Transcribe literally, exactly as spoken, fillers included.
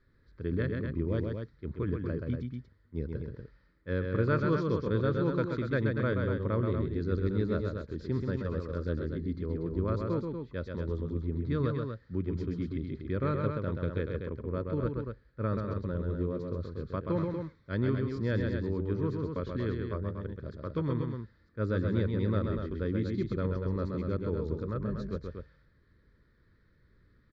стрелять, убивать, тем более топить. Нет, это... Э, произошло что? Произошло, как всегда, неправильное управление, дезорганизация. То есть им сначала сказали, ведите его в Владивосток, сейчас мы возбудим дело, будем судить этих пиратов, там какая-то прокуратура транспортная Владивостокская. Потом они сняли с его дежурства, пошли выполнять приказ. Потом им сказали, нет, не надо сюда везти, потому что у нас не готово законодательство.